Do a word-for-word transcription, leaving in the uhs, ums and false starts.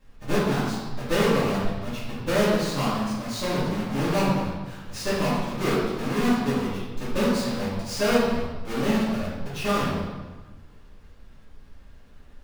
Witness a day later when she could bear the silence and solitude no longer, and set off to go to the nearest village to Benson to sell her, or lend her, a child.